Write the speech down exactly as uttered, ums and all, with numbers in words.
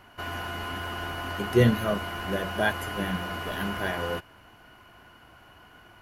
It didn't help that back then the Empire was